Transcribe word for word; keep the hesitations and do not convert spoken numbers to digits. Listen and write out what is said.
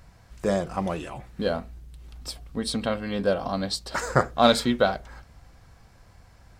then I'm going to yell. Yeah. It's, we Sometimes we need that honest honest feedback.